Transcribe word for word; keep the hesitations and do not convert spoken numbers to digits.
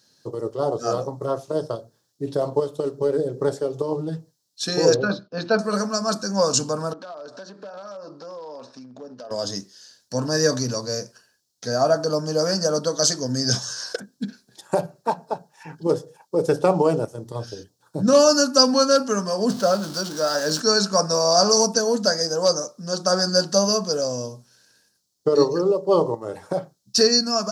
Pero claro, claro. se va a comprar fresas y te han puesto el, el precio al doble. Sí, estas, estas, por ejemplo, además tengo el supermercado. Estas he pagado dos cincuenta o algo así, por medio kilo, que, que ahora que lo miro bien ya lo tengo casi comido. pues, pues están buenas entonces. No, no están buenas, pero me gustan. Entonces, es que es cuando algo te gusta que dices, bueno, no está bien del todo, pero... Pero yo lo puedo comer. Sí, no,